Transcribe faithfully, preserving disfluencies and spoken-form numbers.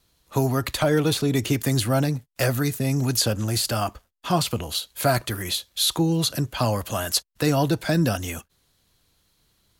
who work tirelessly to keep things running, everything would suddenly stop. Hospitals, factories, schools, and power plants, they all depend on you.